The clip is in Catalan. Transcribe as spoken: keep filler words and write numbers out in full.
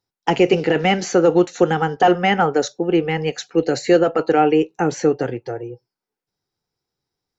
Aquest increment s'ha degut fonamentalment al descobriment i explotació de petroli al seu territori.